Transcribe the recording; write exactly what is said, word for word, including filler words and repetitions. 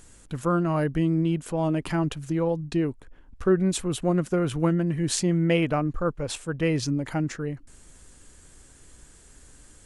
de Verneuil being needful on account of the old duke. Prudence was one of those women who seem made on purpose for days in the country.